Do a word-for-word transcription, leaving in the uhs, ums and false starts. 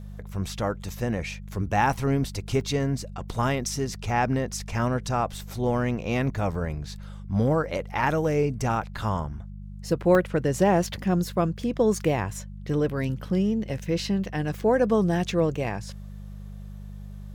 from start to finish. From bathrooms to kitchens, appliances, cabinets, countertops, flooring, and coverings. More at Adelaide dot com. Support for The Zest comes from Peoples Gas, delivering clean, efficient, and affordable natural gas.